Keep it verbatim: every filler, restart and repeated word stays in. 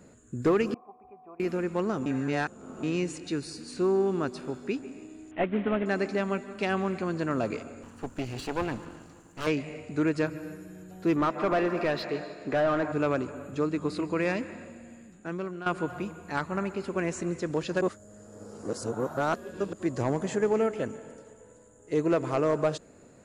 দৌড়ে গিয়ে পপিকে জড়িয়ে ধরে বললাম, missed you so much poppy, একদিন তোমাকে না দেখলে আমার কেমন কেমন যেন লাগে। পপি হেসে বলেন, এই দূরে যা, তুই মাত্র বাইরে থেকে আসলে, গায়ে অনেক ধুলাবালি, জলদি গোসল করে আয়। আমি বললাম, না পপি, এখন আমি কিছুক্ষণ এসির নিচে বসে থাকবো। পপি ধমকে সুরে বলে উঠলেন, এগুলা ভালো অভ্যাস